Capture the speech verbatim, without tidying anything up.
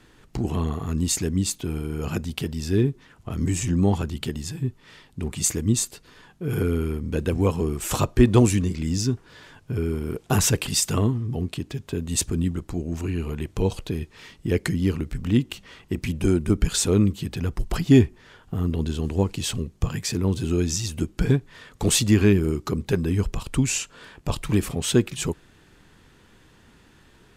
pour un, un islamiste radicalisé, un musulman radicalisé, donc islamiste, euh, bah, d'avoir frappé dans une église euh, un sacristain bon, qui était disponible pour ouvrir les portes et, et accueillir le public, et puis deux, deux personnes qui étaient là pour prier, hein, dans des endroits qui sont par excellence des oasis de paix, considérés euh, comme tels d'ailleurs par tous, par tous les Français, qu'ils soient